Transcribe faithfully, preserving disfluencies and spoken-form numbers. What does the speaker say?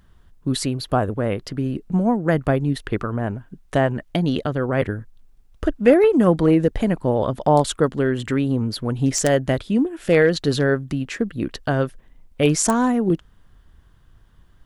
who seems, by the way, to be more read by newspaper men than any other writer, put very nobly the pinnacle of all Scribbler's dreams when he said that human affairs deserved the tribute of a sigh which